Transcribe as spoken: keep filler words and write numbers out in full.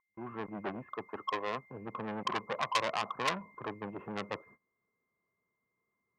duże widowisko cyrkowe z wykonania grupy Akore Akro, które odbędzie się na placu